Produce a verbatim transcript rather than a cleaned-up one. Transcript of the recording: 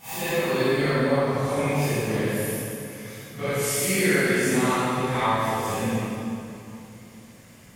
Typically, we are more acquainted with, but fear is not the powerful thing.